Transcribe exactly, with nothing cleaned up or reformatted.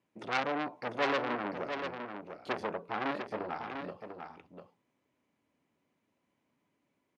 Entrarono e vollero mangiare, chiesero pane e lardo.